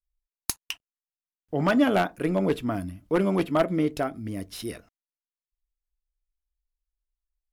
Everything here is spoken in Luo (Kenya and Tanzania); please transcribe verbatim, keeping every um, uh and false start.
Omanyala ringo ng'wech mane? Oringo ng'wech mar mita mia achiel.